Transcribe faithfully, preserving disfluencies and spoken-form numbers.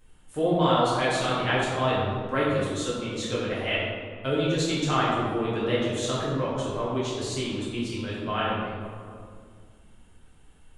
Four miles outside the outer island, breakers were suddenly discovered ahead, only just in time to avoid the ledge of sunken rocks upon which the sea was beating most violently.